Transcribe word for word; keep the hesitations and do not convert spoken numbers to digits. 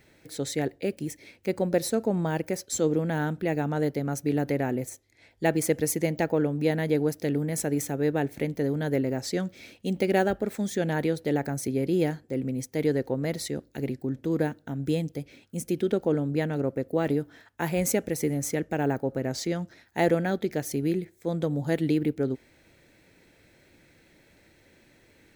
social X, que conversó con Márquez sobre una amplia gama de temas bilaterales. La vicepresidenta colombiana llegó este lunes a Addis Abeba al frente de una delegación integrada por funcionarios de la Cancillería, del Ministerio de Comercio, Agricultura, Ambiente, Instituto Colombiano Agropecuario, Agencia Presidencial para la Cooperación, Aeronáutica Civil, Fondo Mujer Libre y Productiva.